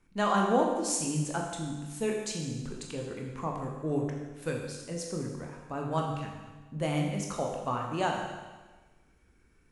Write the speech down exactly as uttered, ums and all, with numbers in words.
Now I want the scenes up to thirteen put together in proper order, first as photographed by one camera, then as caught by the other.